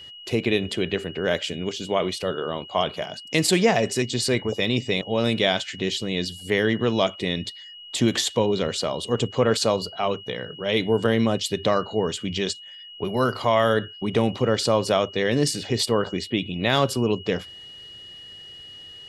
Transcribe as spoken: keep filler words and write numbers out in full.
take it into a different direction, which is why we started our own podcast. And so, yeah, it's, it's just like with anything, oil and gas traditionally is very reluctant to expose ourselves or to put ourselves out there, right? We're very much the dark horse. We just, we work hard. We don't put ourselves out there. And this is historically speaking. Now it's a little different.